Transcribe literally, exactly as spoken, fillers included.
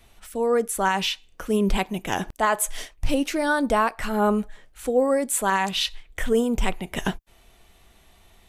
forward slash Clean Technica. That's patreon.com forward slash Clean Technica.